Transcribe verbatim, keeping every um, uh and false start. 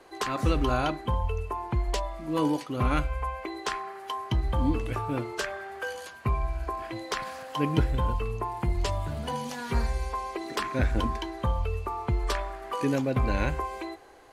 Nga pala, Blab. Guwawak na. Tinamad na.